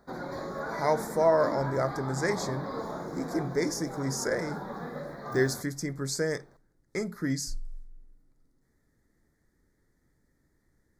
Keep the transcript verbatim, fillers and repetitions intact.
how far on the optimization, he can basically say there's fifteen percent increase